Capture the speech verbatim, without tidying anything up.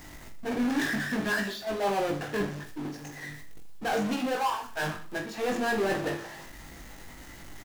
لا ان شاء الله غلط. لا قصدي اجابه عارفه، مفيش حاجه اسمها الورده.